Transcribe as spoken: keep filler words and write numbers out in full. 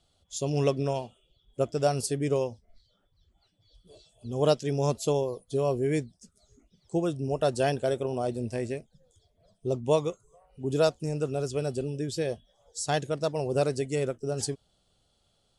સમૂહ લગ્નો, રક્તદાન શિબિરો, નવરાત્રિ મહોત્સવ જેવા વિવિધ ખૂબ જ મોટા જાયન્ટ કાર્યક્રમોનું આયોજન થાય છે. લગભગ ગુજરાતની અંદર નરેશભાઈના જન્મદિવસે સાઠ કરતાં પણ વધારે જગ્યાએ રક્તદાન શિબિર